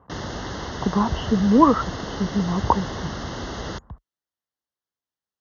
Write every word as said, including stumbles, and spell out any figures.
Ты вообще можешь отвечать на вопросы?